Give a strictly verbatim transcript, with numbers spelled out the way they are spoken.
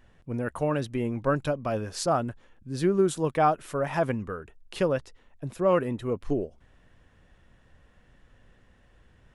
When their corn is being burnt up by the sun, the Zulus look out for a heaven bird, kill it, and throw it into a pool.